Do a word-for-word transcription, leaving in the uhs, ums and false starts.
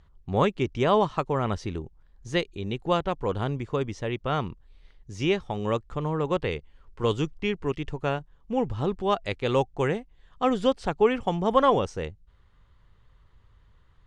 মই কেতিয়াও আশা কৰা নাছিলো যে এনেকুৱা এটা প্ৰধান বিষয় বিচাৰি পাম যিয়ে সংৰক্ষণৰ লগতে প্ৰযুক্তিৰ প্ৰতি থকা মোৰ ভালপোৱা একেলগ কৰে আৰু য'ত চাকৰিৰ সম্ভাৱনাও আছে।